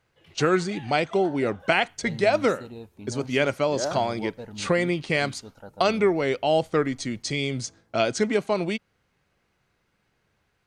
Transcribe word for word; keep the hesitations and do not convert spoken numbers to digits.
Jersey, Michael, we are back together, is what the N F L is yeah. calling it. Training camps underway, all thirty-two teams. Uh, it's going to be a fun week.